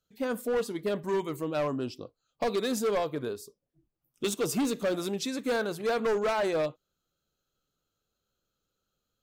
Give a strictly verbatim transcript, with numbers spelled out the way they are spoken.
We can't force it. We can't prove it from our Mishnah. Hakadis, hakadis. Just because he's a kohen doesn't mean she's a kohen. We have no raya